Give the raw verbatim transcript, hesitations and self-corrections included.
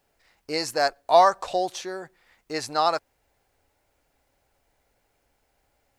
is that our culture is not a